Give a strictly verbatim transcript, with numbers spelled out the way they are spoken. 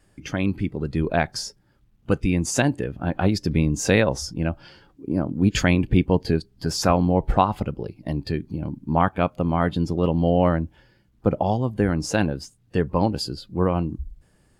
We train people to do X, but the incentive, I, I used to be in sales, you know, you know, we trained people to, to sell more profitably and to, you know, mark up the margins a little more. And, but all of their incentives, their bonuses were on